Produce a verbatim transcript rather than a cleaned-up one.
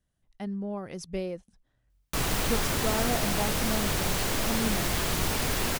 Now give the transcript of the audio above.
and more is bathed. Puts Dara and Bartimon in Amina.